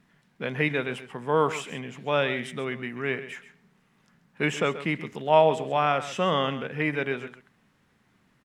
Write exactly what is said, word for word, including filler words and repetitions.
than he that is perverse in his ways, though he be rich. Whoso keepeth the law is a wise son, but he that is